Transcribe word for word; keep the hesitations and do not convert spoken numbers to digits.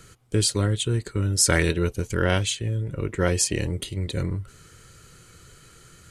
This largely coincided with the Thracian Odrysian kingdom.